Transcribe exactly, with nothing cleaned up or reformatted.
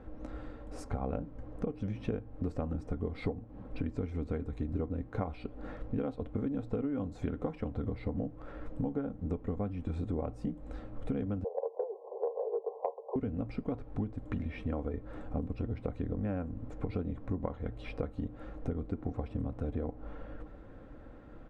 skalę, to oczywiście dostanę z tego szum, czyli coś w rodzaju takiej drobnej kaszy. I teraz odpowiednio sterując wielkością tego szumu, mogę doprowadzić do sytuacji, w której będę faktury na przykład płyty pilśniowej albo czegoś takiego. Miałem w poprzednich próbach jakiś taki tego typu właśnie materiał.